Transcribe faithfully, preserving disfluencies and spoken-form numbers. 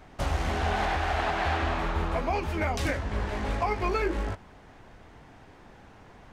Emotion out there. Unbelievable.